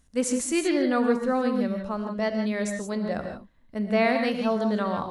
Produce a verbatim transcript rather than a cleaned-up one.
They succeeded in overthrowing him upon the bed nearest the window, and there they held him in awe.